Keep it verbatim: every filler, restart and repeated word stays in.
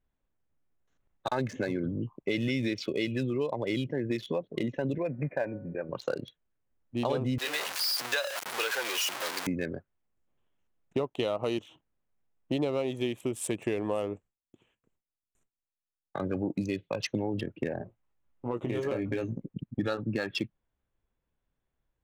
Hangisinden yürüdün? elli izleyicisi, elli duru ama elli tane izleyicisi var. elli tane duru var, bir tane Didem var sadece. Didem... Ama Didem'i de bırakamıyorsun abi Didem'i. Yok ya, hayır. Yine ben izleyicisiz seçiyorum abi. Kanka bu izleyici başka ne olacak ya? Bakın biraz biraz gerçek